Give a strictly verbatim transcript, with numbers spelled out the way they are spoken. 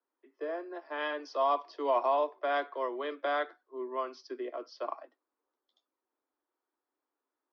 He then hands off to a halfback or wingback who runs to the outside.